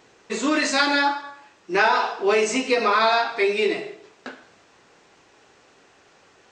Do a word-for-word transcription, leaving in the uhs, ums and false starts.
Vizuri sana na waizike mahala pengine.